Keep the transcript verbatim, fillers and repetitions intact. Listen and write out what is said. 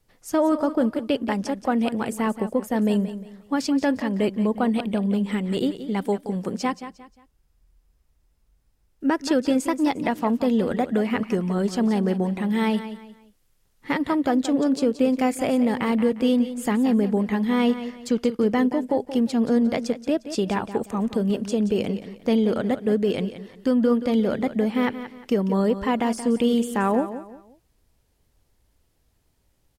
Seoul có quyền quyết định bản chất quan hệ ngoại giao của quốc gia mình. Washington khẳng định mối quan hệ đồng minh Hàn-Mỹ là vô cùng vững chắc. Bắc Triều Tiên xác nhận đã phóng tên lửa đất đối hạm kiểu mới trong ngày mười bốn tháng hai. Hãng thông tấn Trung ương Triều Tiên K C N A đưa tin, sáng ngày mười bốn tháng hai, Chủ tịch Ủy ban Quốc vụ Kim Jong-un đã trực tiếp chỉ đạo vụ phóng thử nghiệm trên biển tên lửa đất đối biển, tương đương tên lửa đất đối hạm, kiểu mới Padasuri sáu.